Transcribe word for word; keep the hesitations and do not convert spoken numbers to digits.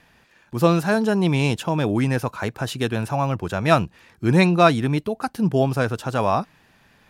우선 사연자님이 처음에 오인해서 가입하시게 된 상황을 보자면 은행과 이름이 똑같은 보험사에서 찾아와